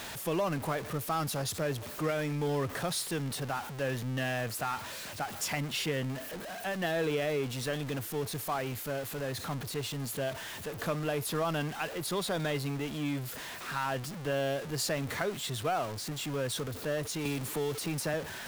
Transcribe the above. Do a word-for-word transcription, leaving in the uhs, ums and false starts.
full on and quite profound. So I suppose growing more accustomed to that, those nerves, that that tension at an early age is only going to fortify you for, for those competitions that, that come later on. And it's also amazing that you've had the the same coach as well since you were sort of thirteen, fourteen. So